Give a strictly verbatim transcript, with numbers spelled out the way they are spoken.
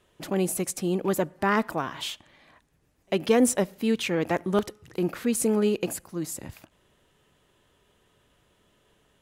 twenty sixteen was a backlash against a future that looked increasingly exclusive.